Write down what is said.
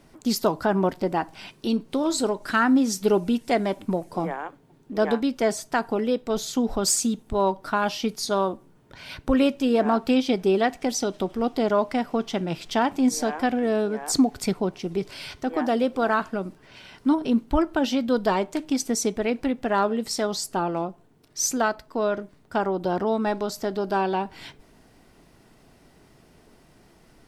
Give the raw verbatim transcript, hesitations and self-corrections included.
Tisto, kar morate dati. In to z rokami zdrobite med moko. Ja. Da ja. Dobite tako lepo suho sipo, kašico. Poleti je ja. Malo težje delati, ker se otoplote roke hoče mehčati in so ja. Kar ja. Cmokci hoče biti. Tako ja. Da lepo rahlo. No in pol pa že dodajte, ki ste si prej pripravili vse ostalo. Sladkor, kar od arome boste dodala.